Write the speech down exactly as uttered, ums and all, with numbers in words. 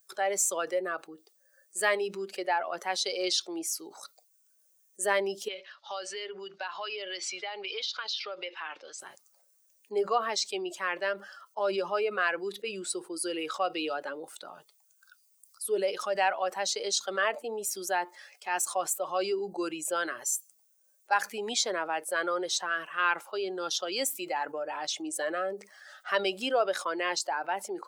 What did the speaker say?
دختر ساده نبود. زنی بود که در آتش عشق میسوخت. زنی که حاضر بود بهای رسیدن به عشقش را بپردازد. نگاهش که می‌کردم آیه های مربوط به یوسف و زلیخا به یادم افتاد. زلیخا در آتش عشق مردی می‌سوزد که از خواسته های او گریزان است. وقتی میشنود زنان شهر حرف‌های ناشایستی درباره‌اش میزنند، همگی را به خانه‌اش دعوت می‌کند